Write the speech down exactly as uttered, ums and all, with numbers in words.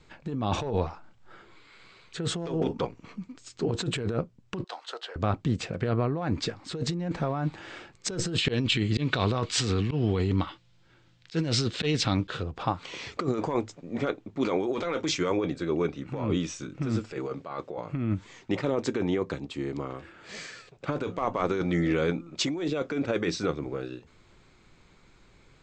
立马后啊，就说我不懂，我就觉得不懂就嘴巴闭起来，不要不要乱讲。所以今天台湾这次选举已经搞到指鹿为马。真的是非常可怕，更何况你看部长，我我当然不喜欢问你这个问题，不好意思，嗯、这是绯闻八卦。嗯，你看到这个，你有感觉吗？他的爸爸的女人，请问一下，跟台北市长什么关系？